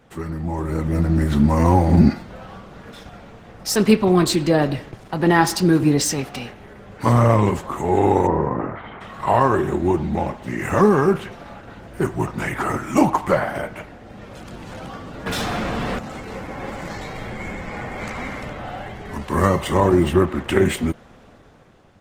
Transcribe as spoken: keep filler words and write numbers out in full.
Plenty more to have enemies of my own. Some people want you dead. I've been asked to move you to safety. Well, of course. Arya wouldn't want me hurt. It would make her look bad. But perhaps Arya's reputation